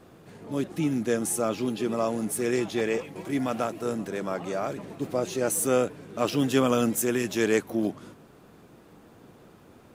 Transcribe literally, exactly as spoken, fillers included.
Noi tindem să ajungem la o înțelegere prima dată între maghiari, după aceea să ajungem la înțelegere cu